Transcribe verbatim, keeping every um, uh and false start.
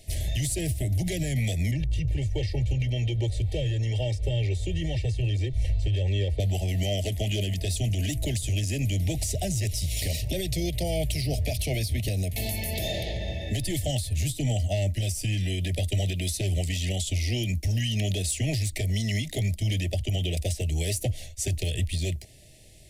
Youssef Bouganem, multiple fois champion du monde de boxe thaï, animera un stage ce dimanche à Cerisay. Ce dernier a favorablement répondu à l'invitation de l'école cerisienne de boxe asiatique. La météo tend toujours perturbée ce week-end. Météo France, justement, a placé le département des Deux-Sèvres en vigilance jaune pluie inondation jusqu'à minuit, comme tous les départements de la façade ouest. Cet épisode